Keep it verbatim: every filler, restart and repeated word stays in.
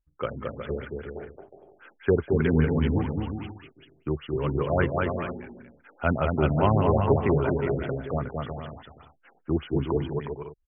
Kaiken Serkku. Serkku oli unioni. Jussi oli jo aikainen. Hän asui maalla kotieläimiensä kanssa. Jussi oli